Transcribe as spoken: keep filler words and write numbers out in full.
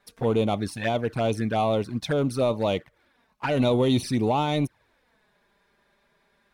poured in, obviously, advertising dollars. In terms of, like, I don't know, where you see lines,